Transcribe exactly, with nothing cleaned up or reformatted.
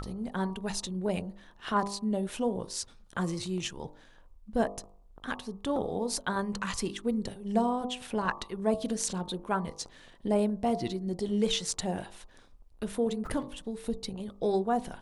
and western wing had no floors, as is usual, but at the doors and at each window, large, flat, irregular slabs of granite lay embedded in the delicious turf, affording comfortable footing in all weather.